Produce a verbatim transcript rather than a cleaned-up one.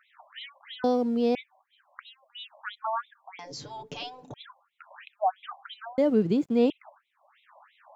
呃，面 with this name